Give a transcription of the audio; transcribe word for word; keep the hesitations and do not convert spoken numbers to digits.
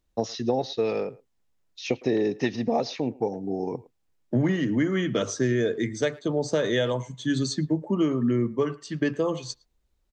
incidence euh, sur tes, tes vibrations, quoi, en gros. Oui, oui, oui, bah, c'est exactement ça. Et alors, j'utilise aussi beaucoup le, le bol tibétain. Je sais